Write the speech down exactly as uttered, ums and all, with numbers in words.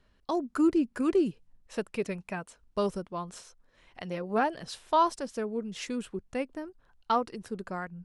"Oh, goody, goody," said Kit and Kat, both at once, and they ran as fast as their wooden shoes would take them out into the garden.